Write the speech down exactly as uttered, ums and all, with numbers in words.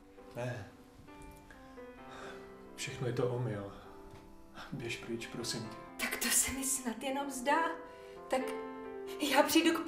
Ne. Všechno je to omyl. Běž pryč, prosím tě. Tak to se mi snad jenom zdá. Tak já přijdu k